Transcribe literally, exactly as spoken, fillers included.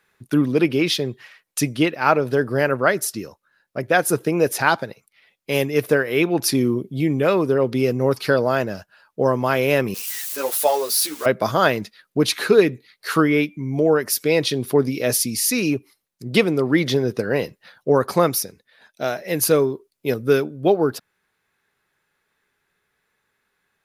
through litigation to get out of their grant of rights deal. Like that's the thing that's happening. And if they're able to, you know, there'll be a North Carolina or a Miami that'll follow suit right behind, which could create more expansion for the S E C, given the region that they're in, or a Clemson. Uh, and so, you know, the, what we're